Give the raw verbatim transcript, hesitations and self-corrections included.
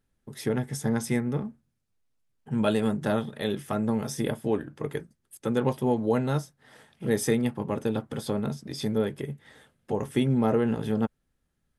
opciones que están haciendo, va a levantar el fandom así a full, porque Thunderbolts tuvo buenas reseñas por parte de las personas diciendo de que por fin Marvel nos dio una